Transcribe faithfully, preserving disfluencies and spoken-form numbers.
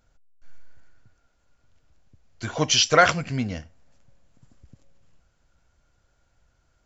Ты хочешь трахнуть меня?